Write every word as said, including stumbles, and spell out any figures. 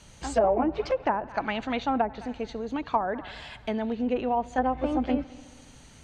Okay. So why don't you take that? It's got my information on the back just in case you lose my card, and then we can get you all set up with Thank something you.